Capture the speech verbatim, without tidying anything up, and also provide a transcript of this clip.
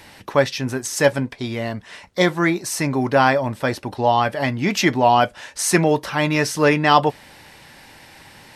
questions at seven p.m. every single day on Facebook Live and YouTube Live simultaneously. Now, before